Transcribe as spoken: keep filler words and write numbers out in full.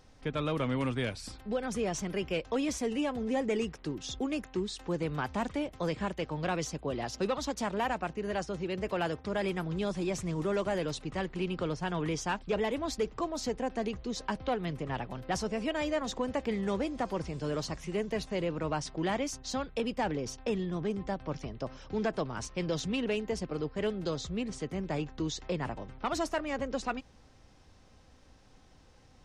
¿Qué tal, Laura? Muy buenos días. Buenos días, Enrique. Hoy es el Día Mundial del Ictus. Un ictus puede matarte o dejarte con graves secuelas. Hoy vamos a charlar a partir de las doce y veinte con la doctora Elena Muñoz. Ella es neuróloga del Hospital Clínico Lozano Blesa y hablaremos de cómo se trata el ictus actualmente en Aragón. La Asociación AIDA nos cuenta que el noventa por ciento de los accidentes cerebrovasculares son evitables. El noventa por ciento. Un dato más. En dos mil veinte se produjeron dos mil setenta ictus en Aragón. Vamos a estar muy atentos también